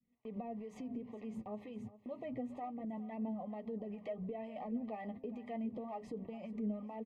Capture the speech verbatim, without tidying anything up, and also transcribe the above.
Baguio City Police Office. Lupay kasta manamna mga umado dagiti agbiyahe alugan iti kanitong agsubling iti normal